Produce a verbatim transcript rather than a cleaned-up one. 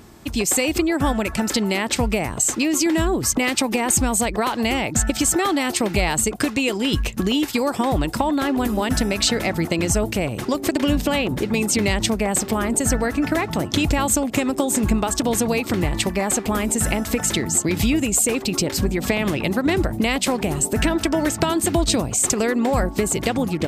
If you're safe in your home when it comes to natural gas, use your nose. Natural gas smells like rotten eggs. If you smell natural gas, it could be a leak. Leave your home and call nine one one to make sure everything is okay. Look for the blue flame. It means your natural gas appliances are working correctly. Keep household chemicals and combustibles away from natural gas appliances and fixtures. Review these safety tips with your family. And remember, natural gas, the comfortable, responsible choice. To learn more, visit w w